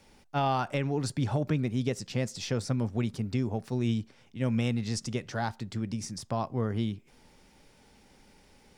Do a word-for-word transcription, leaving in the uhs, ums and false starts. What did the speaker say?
Uh, and we'll just be hoping that he gets a chance to show some of what he can do. Hopefully, you know, manages to get drafted to a decent spot where he